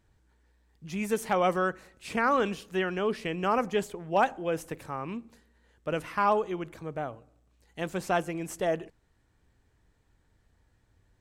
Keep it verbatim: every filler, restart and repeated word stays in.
Jesus, however, challenged their notion not of just what was to come, but of how it would come about, emphasizing instead